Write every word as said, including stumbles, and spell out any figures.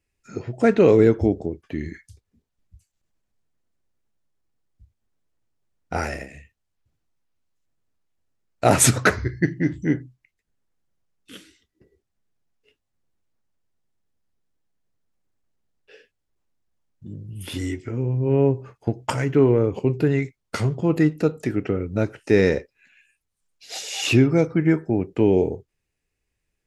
北海道は親孝行っていう。はい。あ、そっか。自分も北海道は本当に観光で行ったってことはなくて、修学旅行と